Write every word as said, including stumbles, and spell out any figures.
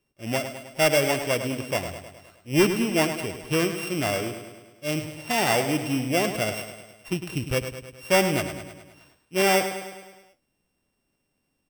And what, how do I want to identify? Would you want your parents to know, and how would you want us to keep it from them? Now,